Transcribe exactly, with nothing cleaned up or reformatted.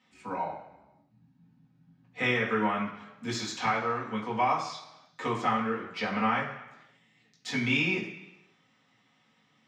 for all. Hey everyone, this is Tyler Winklevoss, co-founder of Gemini. To me,